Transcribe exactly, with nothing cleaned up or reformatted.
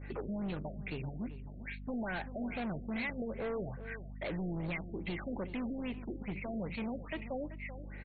tự nhiên nhiều bạn kiểu ấy. Nhưng mà em xem ở trên hát bê ô à, tại vì nhà cụ thì không có tivi, cụ thì xem ở trên Netflix thôi.